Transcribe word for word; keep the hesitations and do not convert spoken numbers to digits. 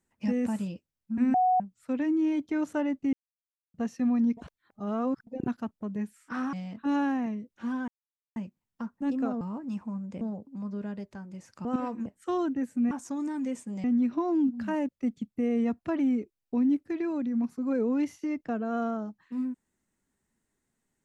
やっぱり。うん、それに影響されて、私もに青く出なかったです。あ、えー、はい。はい。はい。あ、なんか今は日本でもう戻られたんですか？うん、そうですね。あ、そうなんですね。日本帰ってきて、やっぱりお肉料理もすごい美味しいから、うん